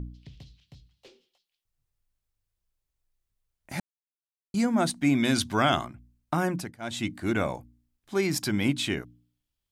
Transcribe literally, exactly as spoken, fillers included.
You must be Miz Brown. I'm Takashi Kudo. Pleased to meet you.